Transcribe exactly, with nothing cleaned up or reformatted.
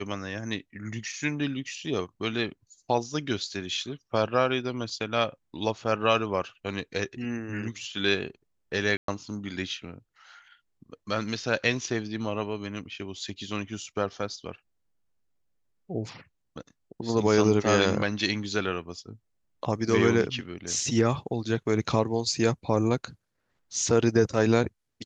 bana. Yani lüksün de lüksü ya. Böyle fazla gösterişli. Ferrari'de mesela LaFerrari var. Hani e, Hmm. lüks ile elegansın birleşimi. Ben mesela en sevdiğim araba benim işte bu sekiz on iki Superfast var. Of. Ona da İnsanın bayılırım tarihinin ya. bence en güzel arabası. Abi de o böyle V on iki böyle. siyah olacak, böyle karbon siyah parlak sarı detaylar